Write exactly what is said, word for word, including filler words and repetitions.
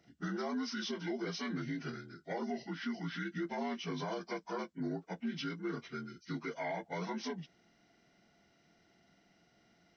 निन्यानवे फीसद लोग ऐसा नहीं करेंगे और वो खुशी खुशी ये पाँच हजार का कड़क नोट अपनी जेब में रख लेंगे, क्योंकि आप और हम सब